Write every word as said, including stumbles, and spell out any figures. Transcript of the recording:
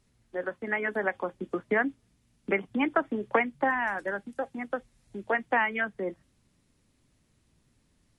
de los cien años de la Constitución, del ciento cincuenta, de los ciento cincuenta años del